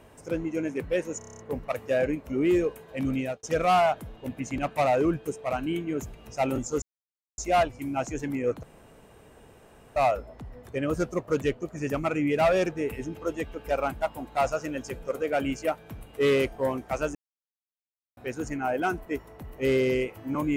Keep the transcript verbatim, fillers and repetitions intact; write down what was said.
tres millones de pesos, con parqueadero incluido, en unidad cerrada, con piscina para adultos, para niños, salón social, gimnasio semidotado. Tenemos otro proyecto que se llama Riviera Verde, es un proyecto que arranca con casas en el sector de Galicia, eh, con casas de pesos en adelante, eh, una unidad